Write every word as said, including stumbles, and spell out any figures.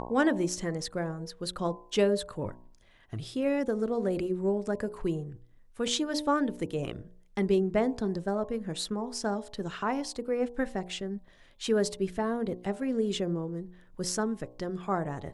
One of these tennis grounds was called Joe's Court, and here the little lady ruled like a queen, for she was fond of the game, and being bent on developing her small self to the highest degree of perfection, she was to be found at every leisure moment with some victim hard at it.